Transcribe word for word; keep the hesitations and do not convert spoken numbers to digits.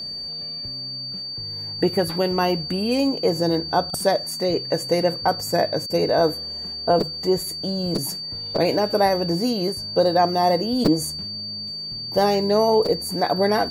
Because when my being is in an upset state, a state of upset, a state of, of dis-ease, right? Not that I have a disease, but I'm not at ease, then I know it's not, we're not